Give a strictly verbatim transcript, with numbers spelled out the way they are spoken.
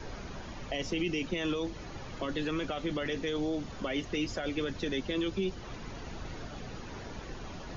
ऐसे भी देखे हैं लोग, ऑटिज़म में काफ़ी बड़े थे, वो बाईस तेईस साल के बच्चे देखे हैं जो कि